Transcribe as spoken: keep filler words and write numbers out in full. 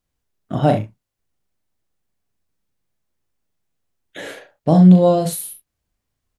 はい。バンドは、